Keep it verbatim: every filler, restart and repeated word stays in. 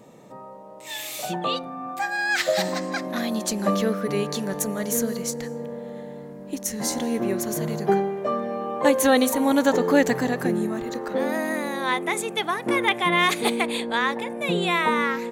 毎日が恐怖で息が詰まりそうでした。いつ後ろ指を刺されるか、あいつは偽物だと声高らかに言われるか。うーん、私ってバカだからわかんないや。